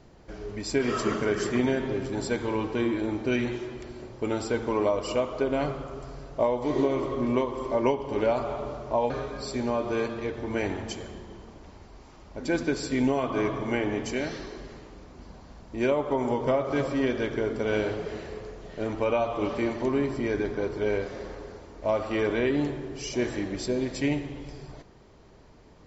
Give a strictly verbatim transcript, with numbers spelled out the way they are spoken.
Bisericii creștine, deci din secolul I până în secolul al șaptelea, au avut loc, al optulea, au sinoade ecumenice. Aceste sinoade ecumenice erau convocate fie de către împăratul timpului, fie de către arhierei, șefii bisericii,